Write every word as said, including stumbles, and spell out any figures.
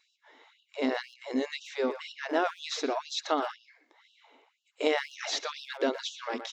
And and then they feel, man, I know you said all this time, and I still haven't done this for my